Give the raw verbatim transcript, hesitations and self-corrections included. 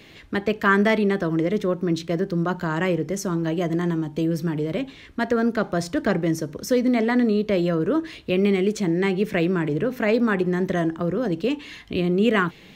ಮತ್ತು ಕಾಂದಾರಿನ ತೊಗೊಂಡಿದ್ದಾರೆ, ಚೋಟ್ ಮೆಣಸಿಗೆ ಅದು ತುಂಬ ಖಾರ ಇರುತ್ತೆ, ಸೊ ಹಂಗಾಗಿ ಅದನ್ನು ನಮ್ಮ ಅತ್ತೆ ಯೂಸ್ ಮಾಡಿದ್ದಾರೆ. ಮತ್ತು ಒಂದು ಕಪ್ಪಷ್ಟು ಕರ್ಬೇವಿನ ಸೊಪ್ಪು. ಸೊ ಇದನ್ನೆಲ್ಲನೂ ನೀಟಾಗಿ ಅವರು ಎಣ್ಣೆಯಲ್ಲಿ ಚೆನ್ನಾಗಿ ಫ್ರೈ ಮಾಡಿದರು. ಫ್ರೈ ಮಾಡಿದ ನಂತರ ಅವರು ಅದಕ್ಕೆ ನೀರು